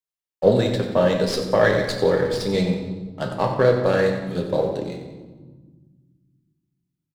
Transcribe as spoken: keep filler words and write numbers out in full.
only to find a safari explorer singing an opera by Vivaldi.